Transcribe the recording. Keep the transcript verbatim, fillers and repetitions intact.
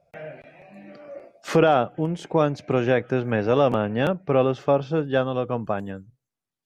Farà uns quants projectes més a Alemanya, però les forces ja no l'acompanyen.